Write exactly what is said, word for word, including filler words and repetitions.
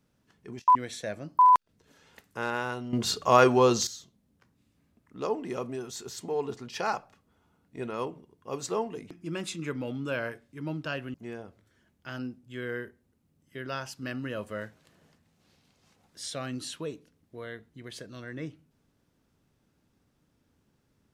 It was January seventh, and I was lonely. I mean, I was a small little chap, you know. I was lonely. You mentioned your mum there. Your mum died when... Yeah. And your your last memory of her sounds sweet, where you were sitting on her knee.